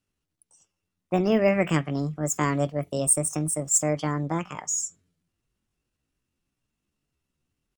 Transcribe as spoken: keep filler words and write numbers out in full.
The New River Company was founded with the assistance of Sir John Backhouse.